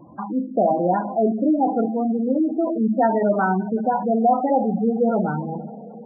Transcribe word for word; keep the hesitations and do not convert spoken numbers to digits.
Historia è il primo approfondimento in chiave romantica dell'opera di Giulio Romano.